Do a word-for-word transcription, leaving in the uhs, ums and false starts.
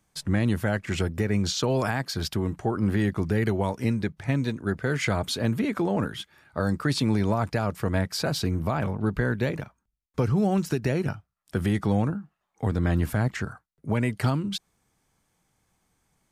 Manufacturers are getting sole access to important vehicle data, while independent repair shops and vehicle owners are increasingly locked out from accessing vital repair data. But who owns the data? The vehicle owner or the manufacturer? When it comes